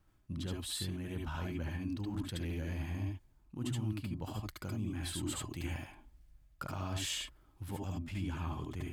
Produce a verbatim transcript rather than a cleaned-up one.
جب سے میرے بھائی بہن دور چلے گئے ہیں مجھے ان کی بہت کمی محسوس ہوتی ہے۔ کاش وہ اب بھی یہاں ہوتے۔